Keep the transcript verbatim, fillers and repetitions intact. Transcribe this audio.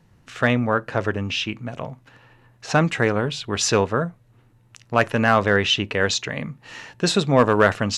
framework covered in sheet metal. Some trailers were silver, like the now very chic Airstream. This was more of a reference